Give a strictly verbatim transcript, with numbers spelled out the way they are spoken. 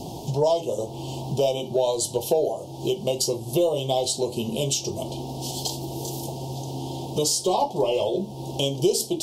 brighter than it was before. It makes a very nice looking instrument. The stop rail in this particular